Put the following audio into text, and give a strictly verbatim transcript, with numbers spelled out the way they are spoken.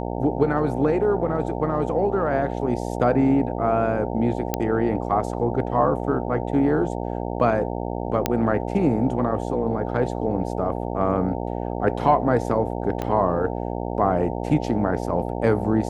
When I was later, when I was when I was older, I actually studied uh, music theory and classical guitar for like two years. But but when my teens, when I was still in like high school and stuff, um, I taught myself guitar by teaching myself every